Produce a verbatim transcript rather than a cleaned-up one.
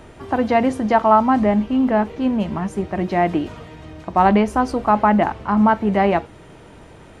terjadi sejak lama dan hingga kini masih terjadi. Kepala Desa Sukapada, Ahmad Hidayat,